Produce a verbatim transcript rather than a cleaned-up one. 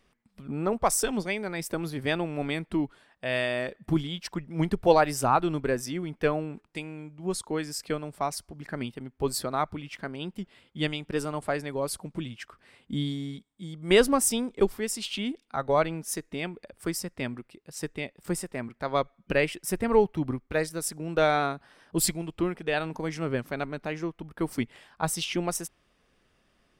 não passamos ainda, né? Estamos vivendo um momento é, político muito polarizado no Brasil, então tem duas coisas que eu não faço publicamente, é me posicionar politicamente e a minha empresa não faz negócio com político. E, e mesmo assim, eu fui assistir agora em setembro, foi setembro, setembro foi setembro, tava prestes, setembro ou outubro, prestes da segunda, o segundo turno que deram no começo de novembro, foi na metade de outubro que eu fui, assisti uma sessão